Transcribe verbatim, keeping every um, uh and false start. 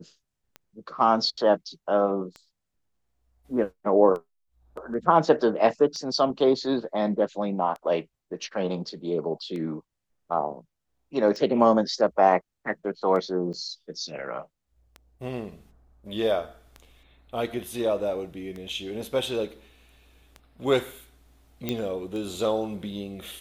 the concept of, you know, or the concept of ethics in some cases, and definitely not like the training to be able to, uh, you know, take a moment, step back, check their sources, et cetera. Hmm. Yeah, I could see how that would be an issue, and especially like with, you know, the zone being